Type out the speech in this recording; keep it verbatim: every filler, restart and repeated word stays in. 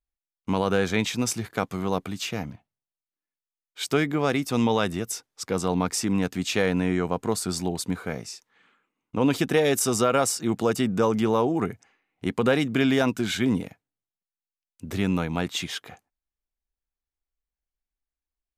Молодая женщина слегка повела плечами. «Что и говорить, он молодец», — сказал Максим, не отвечая на ее вопрос и зло усмехаясь. «Он ухитряется за раз и уплатить долги Лауры, и подарить бриллианты жене. Дрянной мальчишка».